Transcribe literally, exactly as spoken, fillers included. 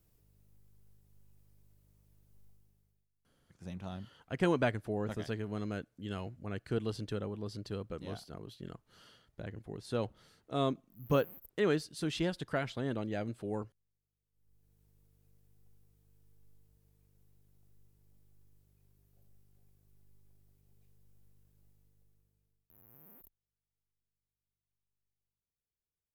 At the same time? I kind of went back and forth. Okay. It's like when I'm at, you know, when I could listen to it, I would listen to it, but yeah. most of the time I was, you know, back and forth. So, um, but anyways, so she has to crash land on Yavin four.